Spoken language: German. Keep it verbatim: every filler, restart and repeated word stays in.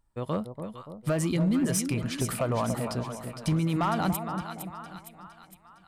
weil sie ihr Mindestgegenstück verloren hätte. Die Minimalanzahl